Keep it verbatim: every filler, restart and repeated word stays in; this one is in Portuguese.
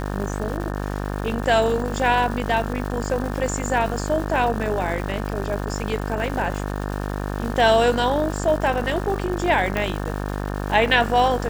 no fundo, então já me dava um impulso, eu não precisava soltar o meu ar, né, que eu já conseguia ficar lá embaixo. Então eu não soltava nem um pouquinho de ar na ida. Aí na volta